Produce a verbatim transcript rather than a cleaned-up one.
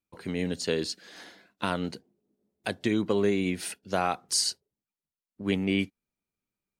communities. And I do believe that we need